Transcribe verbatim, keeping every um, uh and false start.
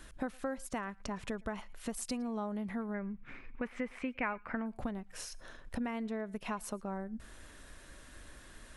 Her first act after breakfasting alone in her room was to seek out Colonel Quinnox, commander of the castle guard.